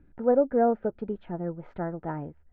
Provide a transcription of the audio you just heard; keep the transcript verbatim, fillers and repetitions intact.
The little girls looked at each other with startled eyes.